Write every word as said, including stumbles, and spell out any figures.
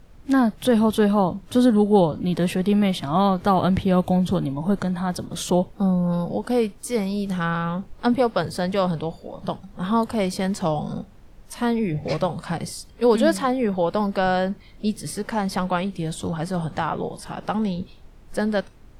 那最后最后就是如果你的学弟妹想要到 N P O 工作，你们会跟他怎么说？嗯，我可以建议他 N P O 本身就有很多活动，然后可以先从参与活动开始，因为我觉得参与活动跟你只是看相关议题的书还是有很大的落差。当你真的